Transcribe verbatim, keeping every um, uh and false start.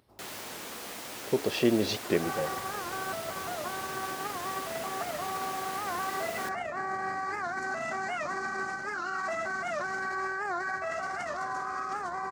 ちょっと心理実験みたいな。